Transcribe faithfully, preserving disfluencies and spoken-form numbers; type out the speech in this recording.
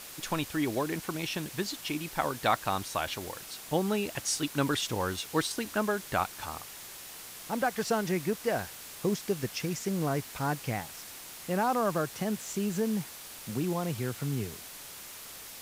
twenty-three award information, visit j d power dot com slash awards. Only at Sleep Number stores or sleep number dot com. I'm Doctor Sanjay Gupta, host of the Chasing Life podcast. In honor of our tenth season, we want to hear from you.